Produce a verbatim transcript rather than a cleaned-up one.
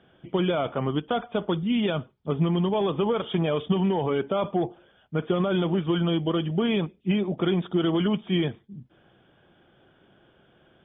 поляками. Відтак ця подія ознаменувала завершення основного етапу національно-визвольної боротьби і української революції